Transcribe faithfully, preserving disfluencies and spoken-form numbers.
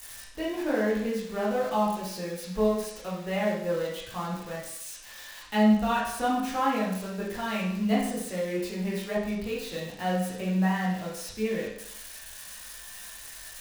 then heard his brother officers boast of their village conquests, and thought some triumph of the kind necessary to his reputation as a man of spirit.